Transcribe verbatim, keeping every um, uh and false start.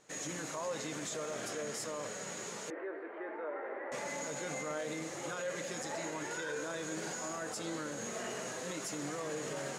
Junior college even showed up today, so it gives the kids a, a good variety. Not every kid's a D one kid, not even on our team or any team really, but